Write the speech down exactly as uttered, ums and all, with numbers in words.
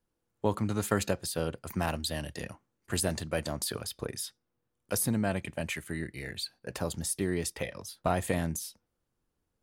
Welcome to the first episode of Madame Xanadu, presented by Don't Sue Us, Please. A cinematic adventure for your ears that tells mysterious tales by fans